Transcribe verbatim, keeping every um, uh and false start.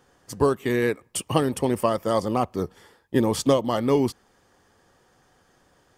It's Burkhead, one hundred twenty-five thousand, not to, you know, snub my nose.